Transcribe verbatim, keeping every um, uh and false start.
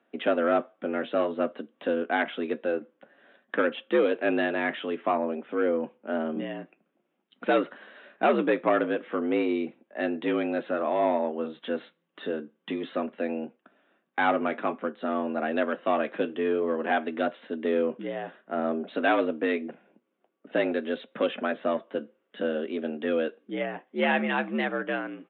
each other up and ourselves up to, to actually get the courage to do it, and then actually following through. Um, yeah. Cause that was, that was a big part of it for me, and doing this at all was just to do something out of my comfort zone that I never thought I could do or would have the guts to do. Yeah. Um, so that was a big thing to just push myself to, to even do it. Yeah. Yeah. I mean, I've never done